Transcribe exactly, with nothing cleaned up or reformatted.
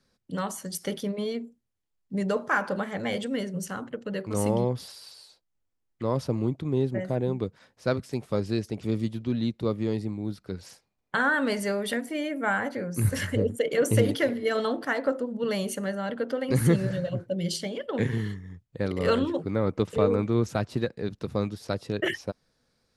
Nossa, de ter que me, me dopar, tomar remédio mesmo, sabe? Pra poder conseguir. Nossa. Nossa, muito mesmo, Péssimo. caramba. Sabe o que você tem que fazer? Você tem que ver vídeo do Lito, Aviões e Músicas. Ah, mas eu já vi vários. Eu sei, eu sei que avião não cai com a turbulência, mas na hora que eu tô lá em cima e o negócio tá mexendo, É eu lógico. não. Não, eu tô Eu, falando sátira, eu tô falando sátira,